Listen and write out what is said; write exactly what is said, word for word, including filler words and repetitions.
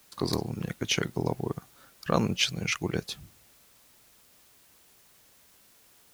— сказал он мне, качая головою, — рано начинаешь гулять.